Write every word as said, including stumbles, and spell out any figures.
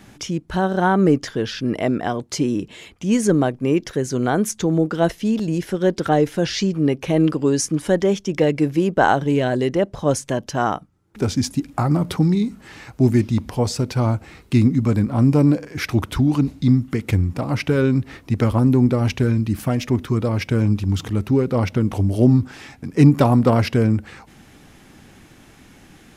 parametrischen M R T. Diese Magnetresonanztomographie liefere drei verschiedene Kenngrößen verdächtiger Gewebeareale der Prostata. Das ist die Anatomie, wo wir die Prostata gegenüber den anderen Strukturen im Becken darstellen, die Berandung darstellen, die Feinstruktur darstellen, die Muskulatur darstellen, drumherum, den Enddarm darstellen.